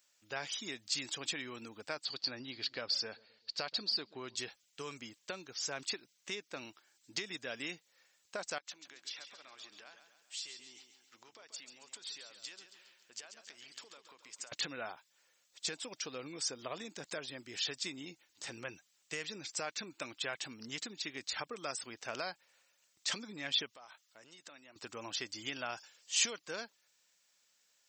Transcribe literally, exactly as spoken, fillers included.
다히 진 총치를 요누가 다 촉치나 니기스캅스 자침스 고지 돈비 땅급 삼칠 대땅 델리달리 다 자침그 챕파나오진다 셰니 루고바치 모투시아질 자나가 이토라 코피 자침라 전속 출러는 것을 라린타 따르젠비 셔지니 텐men 대빈 자침 땅 자침 니침치게 차블라스고 있다라 참득 냐시바 아니 땅 냠트 조롱셰 지인라 슈르트